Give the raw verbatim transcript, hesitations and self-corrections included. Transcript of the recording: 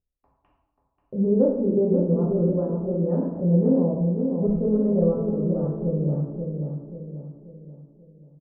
Nairobi ĩ thĩinĩ wa bũrũri wa Kenya, na nĩho mũciĩ mũnene wa bũrũri wa Kenya.